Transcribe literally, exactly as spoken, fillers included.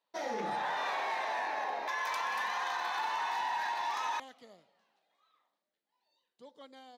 Tuko na